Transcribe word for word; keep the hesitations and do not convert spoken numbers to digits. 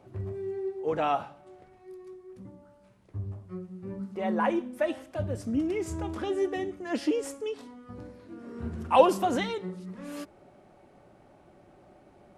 Oder der Leibwächter des Ministerpräsidenten erschießt mich aus Versehen.